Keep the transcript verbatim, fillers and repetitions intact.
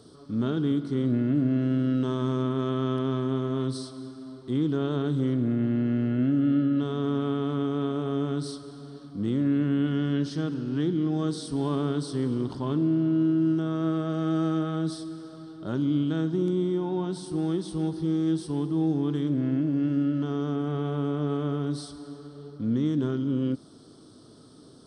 ملك الناس إله الناس من شر الوسواس الخناس الذي يوسوس في صدور الناس من ال